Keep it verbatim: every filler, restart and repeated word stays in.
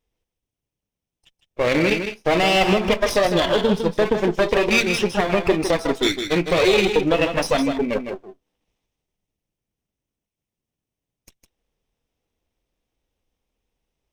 فاهمني؟ فانا ممكن مثلا نقعد نخططه في الفتره دي نشوف احنا ممكن نسافر فين. انت ايه اللي في دماغك مثلا ممكن نعمله؟